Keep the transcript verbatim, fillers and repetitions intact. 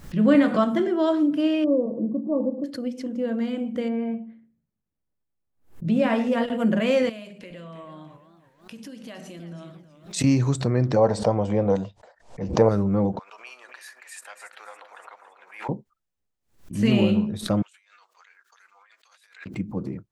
Pero bueno, contame vos en qué, en qué proyecto estuviste últimamente. Vi ahí algo en redes, pero ¿qué estuviste haciendo? Sí, justamente ahora estamos viendo el, el tema de un nuevo condominio que se, que se está aperturando por acá por donde vivo. Y bueno, Sí. estamos viendo por el, por el momento hacer el tipo de,